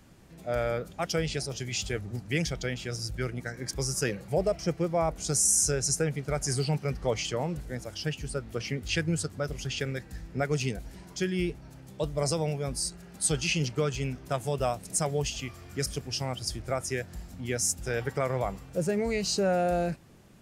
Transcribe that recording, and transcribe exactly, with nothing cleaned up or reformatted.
a część jest oczywiście, większa część jest w zbiornikach ekspozycyjnych. Woda przepływa przez system filtracji z dużą prędkością, w granicach sześciuset do siedmiuset metrów sześciennych na godzinę, czyli obrazowo mówiąc, co dziesięć godzin ta woda w całości jest przepuszczona przez filtrację i jest wyklarowana. Zajmuję się